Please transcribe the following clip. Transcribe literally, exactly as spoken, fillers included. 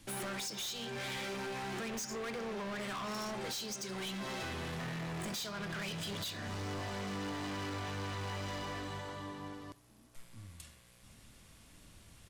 First, if she brings glory to the Lord in all that she's doing, then she'll have a great future.